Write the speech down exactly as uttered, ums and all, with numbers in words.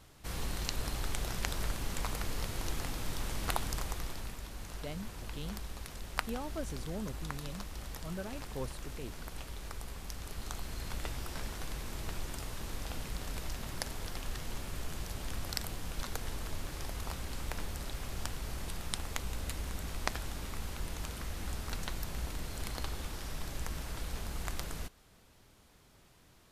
Then again, he offers his own opinion on the right course to take.